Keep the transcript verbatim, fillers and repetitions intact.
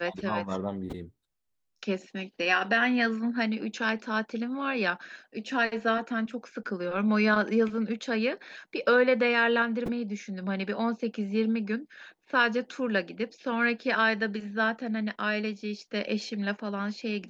Evet, Ben evet. onlardan biriyim. Kesinlikle. Ya ben yazın hani üç ay tatilim var ya, üç ay zaten çok sıkılıyorum. O ya- yazın üç ayı bir öyle değerlendirmeyi düşündüm. Hani bir on sekiz yirmi gün sadece turla gidip sonraki ayda biz zaten hani ailece işte eşimle falan şeye gidiyoruz.